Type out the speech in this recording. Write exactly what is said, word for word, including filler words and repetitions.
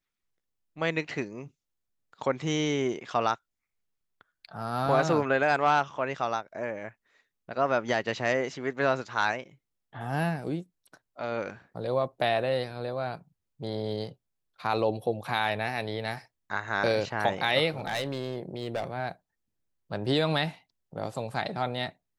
ไม่นึกถึงคนที่เขารักอ่ผมอ s ซูมเลยแล้วกันว่าคนที่เขารักเออแล้วก็แบบอยากจะใช้ชีวิตเป็นตอนสุดท้ายอ่าอุ้ยเออเขาเรียกว่าแปลได้เขาเรียกว่ามีคาลมคมคายนะอันนี้นะอ่าฮะเออใช่ของไอก็คือซ์ของไอซ์มีมีแบบว่าเหมือนพี่บ้างไหมแบบว่าสงสัยท่อนเนี้ย